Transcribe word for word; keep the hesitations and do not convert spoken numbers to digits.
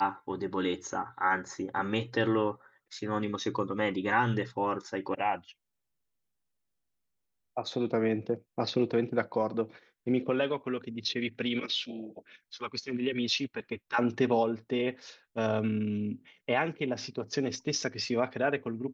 o debolezza, anzi, ammetterlo è sinonimo, secondo me, di grande forza e coraggio. Assolutamente, assolutamente d'accordo. E mi collego a quello che dicevi prima su, sulla questione degli amici, perché tante volte ehm, è anche la situazione stessa che si va a creare col gruppo